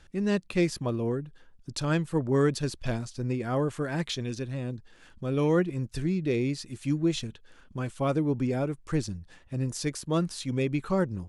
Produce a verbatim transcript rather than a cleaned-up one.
"In that case, my lord, the time for words has passed, and the hour for action is at hand. My lord, in three days, if you wish it, my father will be out of prison, and in six months you may be cardinal.